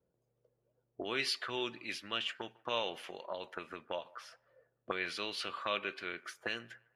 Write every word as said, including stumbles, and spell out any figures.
Voice code is much more powerful out of the box, but is also harder to extend.